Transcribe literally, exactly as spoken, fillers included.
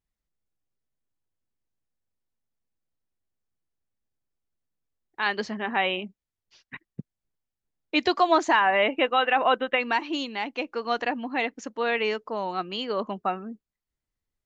Ah, entonces no es ahí. ¿Y tú cómo sabes que con otras, o tú te imaginas que con otras mujeres pues, se puede haber ido con amigos, con familia?